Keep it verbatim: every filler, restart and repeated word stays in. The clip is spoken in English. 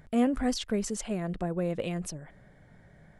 Anne pressed Grace's hand by way of answer.